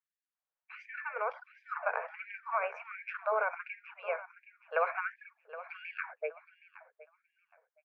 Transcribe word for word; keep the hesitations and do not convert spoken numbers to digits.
بصراحة من عُطل الصح بقى، لإن هم عايزين نروح ندوّر على مكان نبيع، لو إحنا مثلًا في الليل أو حاجة.